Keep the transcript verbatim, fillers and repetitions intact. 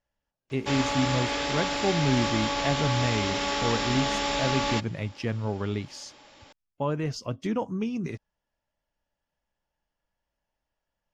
It is the most dreadful movie ever made, or at least ever given a general release. By this, I do not mean this